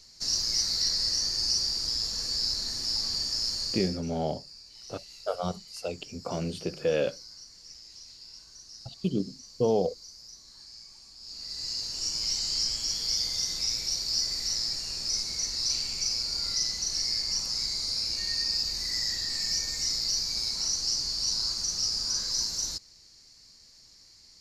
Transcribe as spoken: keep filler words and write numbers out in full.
っていうのも大事だなって最近感じてて、走ると、